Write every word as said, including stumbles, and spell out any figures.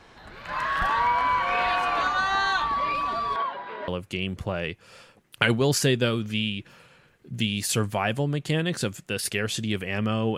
Of gameplay. I will say though, the the survival mechanics of the scarcity of ammo